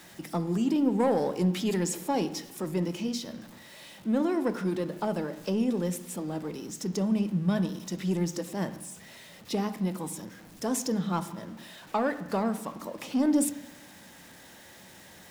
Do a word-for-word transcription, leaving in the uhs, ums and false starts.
a leading role in Peter's fight for vindication. Miller recruited other A-list celebrities to donate money to Peter's defense. Jack Nicholson, Dustin Hoffman, Art Garfunkel, Candace